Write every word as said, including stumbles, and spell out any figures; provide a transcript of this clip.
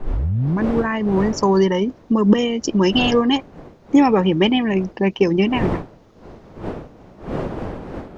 Manulife Prudential gì đấy, em bê chị mới nghe luôn ấy. Nhưng mà bảo hiểm bên em là là kiểu như thế nào nhỉ?